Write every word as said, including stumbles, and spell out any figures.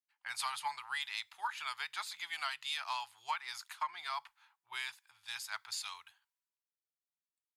And so I just wanted to read a portion of it just to give you an idea of what is coming up with this episode.